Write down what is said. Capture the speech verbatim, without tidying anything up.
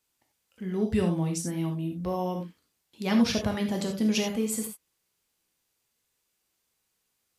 lubią moi znajomi, bo ja muszę pamiętać o tym, że ja tej